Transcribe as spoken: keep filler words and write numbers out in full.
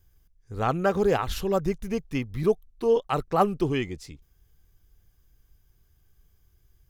রান্নাঘরে আরশোলা দেখতে দেখতে বিরক্ত আর ক্লান্ত হয়ে গেছি।